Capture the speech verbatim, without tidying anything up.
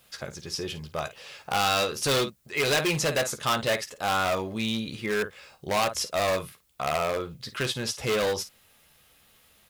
kinds of decisions. But uh, so you know, that being said, that's the context. Uh, we hear lots of uh, Christmas tales